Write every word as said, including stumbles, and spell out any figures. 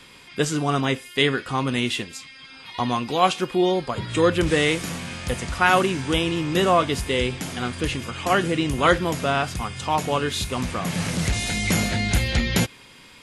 This is one of my favorite combinations. I'm on Gloucester Pool by Georgian Bay. It's a cloudy, rainy, mid-August day, and I'm fishing for hard-hitting largemouth bass on topwater scum trout.